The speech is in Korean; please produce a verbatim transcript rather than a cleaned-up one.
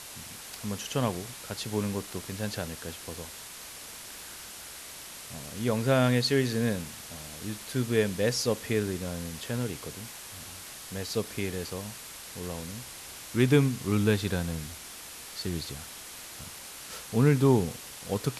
한번 추천하고 같이 보는 것도 괜찮지 않을까 싶어서 어, 이 영상의 시리즈는 어, 유튜브에 매스 어필이라는 채널이 있거든. 어, 매스 어필에서 올라오는 리듬 룰렛이라는 시리즈야. 어, 오늘도 어떻게